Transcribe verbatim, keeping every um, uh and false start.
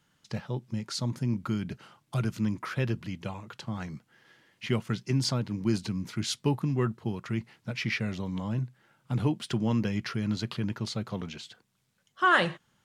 to help make something good out of an incredibly dark time. She offers insight and wisdom through spoken word poetry that she shares online and hopes to one day train as a clinical psychologist. Hi,